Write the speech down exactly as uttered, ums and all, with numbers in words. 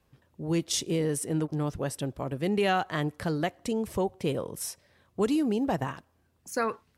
which is in the northwestern part of India, and collecting folk tales. What do you mean by that? So